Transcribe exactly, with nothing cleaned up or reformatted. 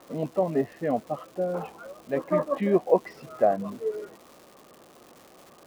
ont en effet en partage la culture occitane.